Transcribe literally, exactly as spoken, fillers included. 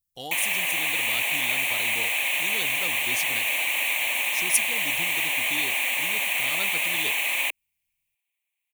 Oxygen cylinder ബാക്കിയില്ലാന്ന് പറയുമ്പോ നിങ്ങൾ എന്താ ഉദ്ദേശിക്കണേ? ശ്വസിക്കാൻ ബുദ്ധിമുട്ടുന്ന കുട്ടിയെ നിങ്ങൾക്ക് കാണാൻ പറ്റുന്നില്ലേ?